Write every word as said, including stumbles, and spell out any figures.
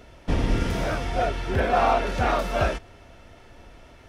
热辣的香粉。